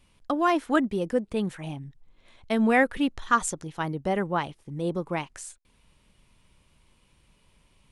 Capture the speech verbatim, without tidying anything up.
A wife would be a good thing for him, and where could he possibly find a better wife than Mabel Grex?